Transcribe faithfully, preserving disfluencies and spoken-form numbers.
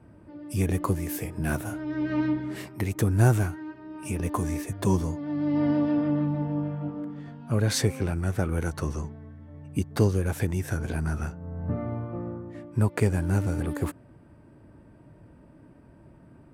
y el eco dice nada. Grito nada y el eco dice todo. Ahora sé que la nada lo era todo y todo era ceniza de la nada. No queda nada de lo que fue.